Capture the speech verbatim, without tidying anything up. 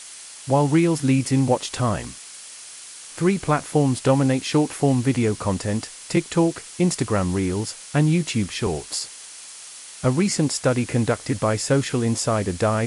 while Reels leads in watch time. Three platforms dominate short-form video content: TikTok, Instagram Reels, and YouTube Shorts. A recent study conducted by Social Insider D I